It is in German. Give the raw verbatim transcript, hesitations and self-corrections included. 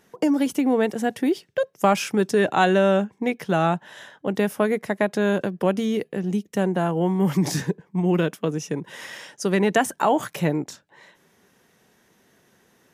Im richtigen Moment ist natürlich das Waschmittel alle, nee klar. Und der vollgekackerte Body liegt dann da rum und modert vor sich hin. So, wenn ihr das auch kennt,